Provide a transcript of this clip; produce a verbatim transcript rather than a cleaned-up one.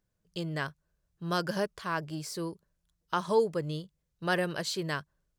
ꯏꯟꯅ ꯃꯒꯙ ꯊꯥꯒꯤꯁꯨ ꯑꯍꯧꯕꯅꯤ, ꯃꯔꯝ ꯑꯁꯤꯅ